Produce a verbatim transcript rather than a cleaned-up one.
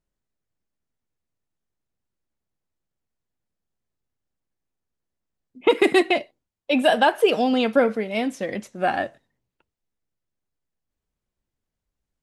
Exactly. That's the only appropriate answer to that.